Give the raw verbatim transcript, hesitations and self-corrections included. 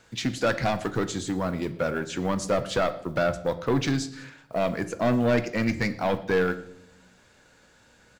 Hoops dot com for coaches who want to get better. It's your one-stop shop for basketball coaches. Um, it's unlike anything out there.